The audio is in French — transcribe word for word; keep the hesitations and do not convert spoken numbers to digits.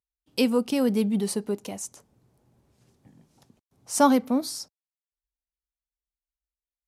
évoquée au début de ce podcast. Sans réponse,